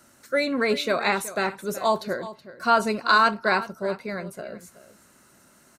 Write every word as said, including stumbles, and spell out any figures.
Screen ratio aspect was altered, causing odd graphical appearances.